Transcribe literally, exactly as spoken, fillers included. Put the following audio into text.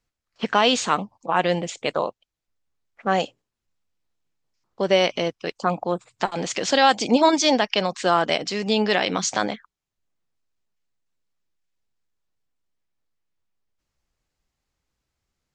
世界遺産があるんですけど、はい。ここで、えっと、観光したんですけど、それはじ日本人だけのツアーでじゅうにんぐらいいましたね。